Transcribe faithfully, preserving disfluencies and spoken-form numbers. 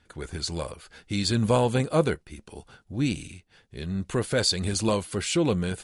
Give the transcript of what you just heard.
with his love. He's involving other people, we, in professing his love for Shulamith,